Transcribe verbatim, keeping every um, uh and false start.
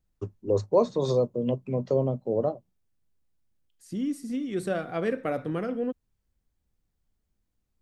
los costos, o sea, pues no, no te van a cobrar. Sí, sí, sí, y, o sea, a ver, para tomar algunos